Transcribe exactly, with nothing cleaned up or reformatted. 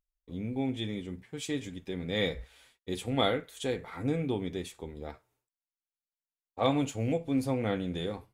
인공지능이 좀 표시해 주기 때문에 예, 정말 투자에 많은 도움이 되실 겁니다. 다음은 종목 분석란인데요.